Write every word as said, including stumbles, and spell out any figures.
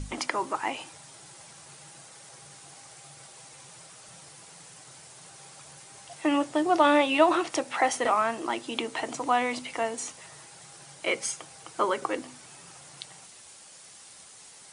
to go by. And with liquid liner, you don't have to press it on like you do pencil liners because it's a liquid.